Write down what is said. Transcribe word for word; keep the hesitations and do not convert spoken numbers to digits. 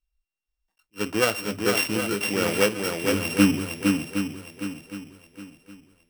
The grass, the grass, where wet, where wet, do, do, do, do, do.